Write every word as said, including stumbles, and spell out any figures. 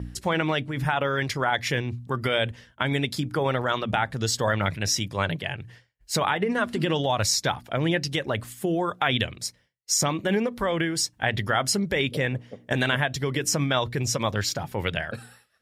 this point, I'm like, we've had our interaction. We're good. I'm going to keep going around the back of the store. I'm not going to see Glenn again. So I didn't have to get a lot of stuff. I only had to get like four items. Something in the produce. I had to grab some bacon. And then I had to go get some milk and some other stuff over there.